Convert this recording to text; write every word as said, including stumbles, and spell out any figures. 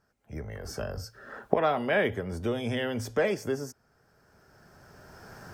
Yumiya says. What are Americans doing here in space? This is